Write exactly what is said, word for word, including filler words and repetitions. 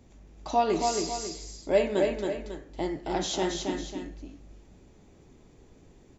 Collis, Raymond, and Ashanti.